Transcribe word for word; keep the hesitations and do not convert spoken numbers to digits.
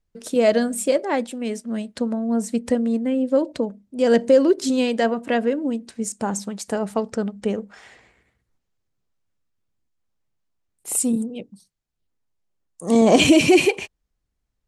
Que era ansiedade mesmo, aí tomou umas vitaminas e voltou. E ela é peludinha e dava pra ver muito o espaço onde tava faltando pelo. Sim. É.